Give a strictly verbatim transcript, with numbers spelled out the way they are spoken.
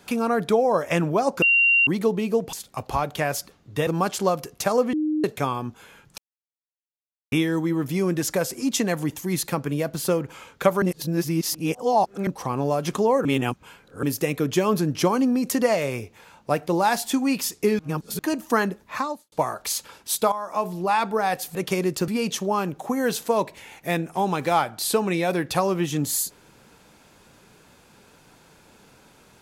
knocking on our door, and welcome Regal Beagle, a podcast dedicated to the much-loved television sitcom. Here we review and discuss each and every Three's Company episode, covering these in chronological order. Me now, Miz Danko Jones, and joining me today, like the last two weeks, is a good friend Hal Sparks, star of Lab Rats, dedicated to V H one, Queer as Folk, and oh my God, so many other television